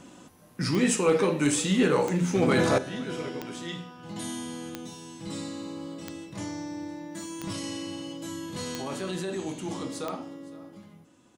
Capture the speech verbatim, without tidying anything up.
Jouer sur la corde de Si, alors une fois on va être rapide sur la corde de Si. On va faire des allers-retours comme ça.